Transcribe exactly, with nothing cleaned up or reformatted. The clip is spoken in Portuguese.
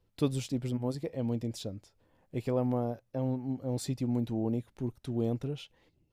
todos os tipos de música, é muito interessante. Aquilo é, uma, é um, é um sítio muito único porque tu entras